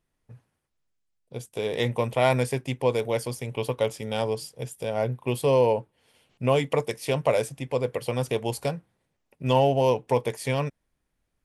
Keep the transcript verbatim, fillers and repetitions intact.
este, encontraran ese tipo de huesos incluso calcinados. Este, ah, incluso no hay protección para ese tipo de personas que buscan. No hubo protección